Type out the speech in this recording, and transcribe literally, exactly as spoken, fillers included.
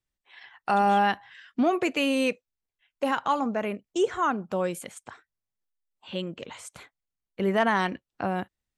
Öö, mun piti tehdä alun perin ihan toisesta henkilöstä. Eli tänään öö,